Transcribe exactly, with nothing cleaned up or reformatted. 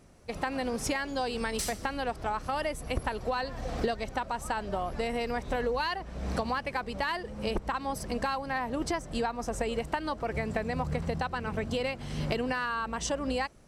Están denunciando y manifestando los trabajadores es tal cual lo que está pasando. Desde nuestro lugar, como ATE Capital, estamos en cada una de las luchas y vamos a seguir estando porque entendemos que esta etapa nos requiere en una mayor unidad.